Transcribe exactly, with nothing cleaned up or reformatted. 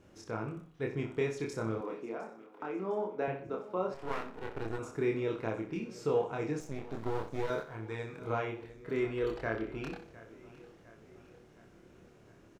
It's done. Let me paste it somewhere over here. I know that the first one represents cranial cavity, so I just need to go here and then write cranial cavity.